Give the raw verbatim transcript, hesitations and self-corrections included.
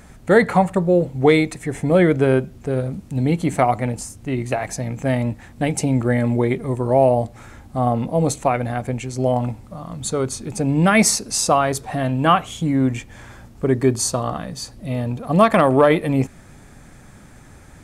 Very comfortable weight. If you're familiar with the, the Namiki Falcon, it's the exact same thing. nineteen gram weight overall, um, almost five and a half inches long. Um, so it's, it's a nice size pen, not huge, but a good size. And I'm not going to write any